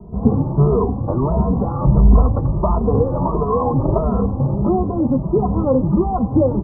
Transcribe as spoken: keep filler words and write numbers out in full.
Through and land down the perfect spot to hit him on their own turf. Well, there's a shitload of grub chairs